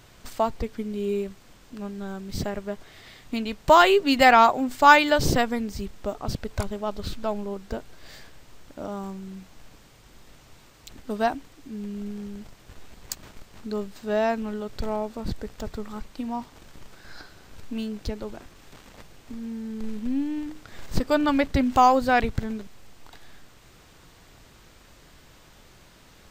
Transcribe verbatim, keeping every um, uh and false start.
fatte, quindi non uh, mi serve. Quindi poi vi darà un file sette zip. Aspettate, vado su download. Um, dov'è? Mm, dov'è? Non lo trovo. Aspettate un attimo. Minchia, dov'è? Mm-hmm. Secondo metto in pausa, riprendo.